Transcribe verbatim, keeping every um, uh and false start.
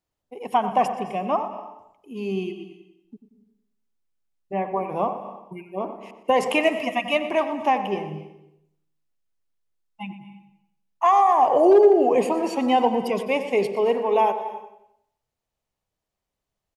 eh, fantástica, ¿no? Y de acuerdo, de acuerdo. Entonces, ¿quién empieza? ¿Quién pregunta a quién? Venga. Ah, uh, eso lo he soñado muchas veces, poder volar.